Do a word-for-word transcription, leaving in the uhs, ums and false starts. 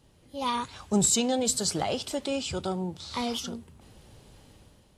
Ja. Und singen, ist das leicht für dich? Oder? Also,